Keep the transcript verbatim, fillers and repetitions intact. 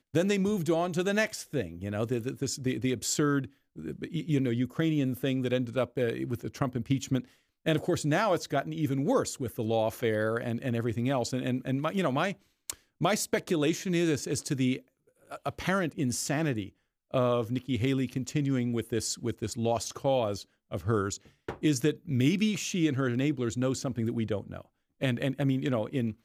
Then they moved on to the next thing, you know, the the, this, the, the absurd, you know, Ukrainian thing that ended up uh, with the Trump impeachment. And of course, now it's gotten even worse with the lawfare and, and everything else. And, and, and my, you know, my, my speculation is as, as to the apparent insanity of Nikki Haley continuing with this, with this lost cause of hers is that maybe she and her enablers know something that we don't know. And, and I mean, you know, in,